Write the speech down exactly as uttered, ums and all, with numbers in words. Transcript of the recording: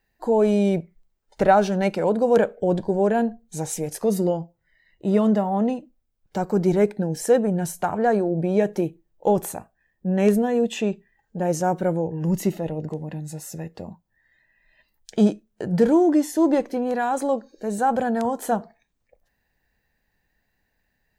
koji traže neke odgovore, odgovoran za svjetsko zlo. I onda oni tako direktno u sebi nastavljaju ubijati oca, ne znajući da je zapravo Lucifer odgovoran za sve to. I drugi subjektivni razlog te zabrane oca